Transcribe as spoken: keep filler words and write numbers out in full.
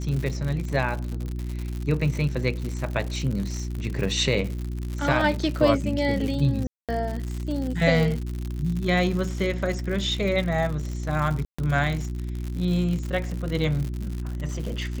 Sim, personalizado. E eu pensei em fazer aqueles sapatinhos de crochê, sabe? Ai, que coisinha linda. Sim, é. E aí você faz crochê, né? Você sabe, tudo mais. E será que você poderia... Eu sei que é difícil